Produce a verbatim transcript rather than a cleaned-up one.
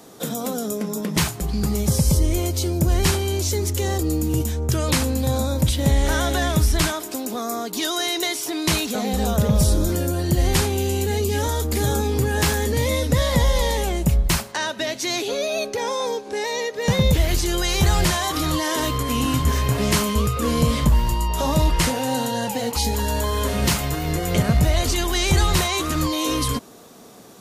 Oh, this situation's got me thrown off track. I'm bouncing off the wall, you ain't missing me at I'm all. Hoping sooner or later you'll come running back. I bet you he don't, baby. I bet you he don't love you like me, baby. Oh girl, I bet you. And I bet you we don't make them knees.